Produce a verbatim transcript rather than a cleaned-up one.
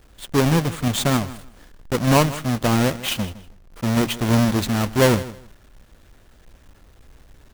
spew another from south, but none from the direction from which the wind is now blowing.